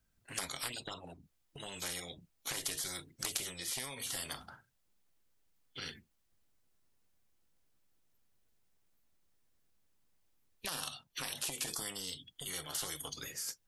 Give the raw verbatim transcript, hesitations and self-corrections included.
なんかあなたの問題を解決できるんですよ、みたいな。うん。まあ、はい、究極に言えばそういうことです。